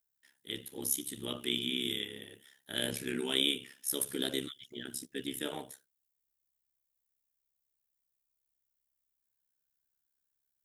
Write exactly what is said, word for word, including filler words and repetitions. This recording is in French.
Et aussi, tu dois payer euh, le loyer. Sauf que la démarche est un petit peu différente.